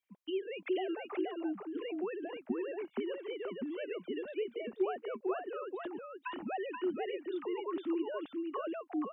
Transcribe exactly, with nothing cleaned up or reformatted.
Y reclama clama. Recuerda, recuerda, cero cero nueve cero siete cuatro cuatro ocho. Vale, vale, tus consumidor, consumidor, loco.